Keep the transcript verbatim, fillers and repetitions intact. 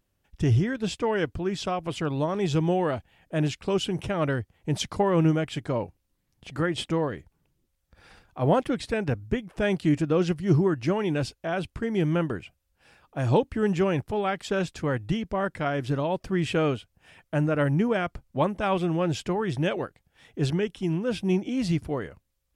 To hear the story of police officer Lonnie Zamora and his close encounter in Socorro, New Mexico. It's a great story. I want to extend a big thank you to those of you who are joining us as premium members. I hope you're enjoying full access to our deep archives at all three shows, and that our new app, one thousand one Stories Network, is making listening easy for you.